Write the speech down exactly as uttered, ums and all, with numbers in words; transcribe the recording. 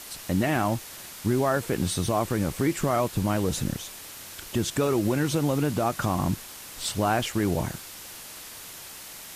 And now, Rewire Fitness is offering a free trial to my listeners. Just go to winnersunlimited dot com slash rewire.